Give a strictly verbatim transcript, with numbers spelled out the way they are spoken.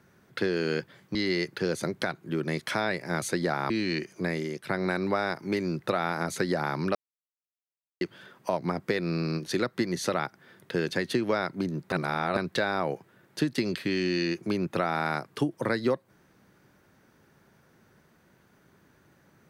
เธอที่เธอสังกัดอยู่ในค่ายอาสยามชื่อในครั้งนั้นว่ามินตราอาสยามออกมาเป็นศิลปินอิสระเธอใช้ชื่อว่ามินตราลันเจ้าชื่อจริงคือมินตราธุรยศ